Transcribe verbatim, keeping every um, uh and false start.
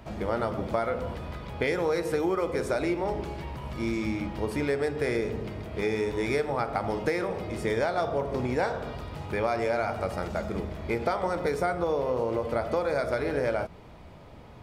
que van a ocupar, pero es seguro que salimos y posiblemente eh, lleguemos hasta Montero, y si se da la oportunidad se va a llegar hasta Santa Cruz. Estamos empezando los tractores a salir desde la